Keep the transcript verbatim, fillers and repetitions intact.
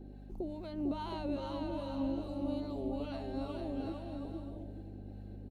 กูเป็นบ้าไปแล้วมึงไม่รู้แล้ว